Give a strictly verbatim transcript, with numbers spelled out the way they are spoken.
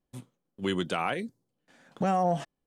we would die? Well,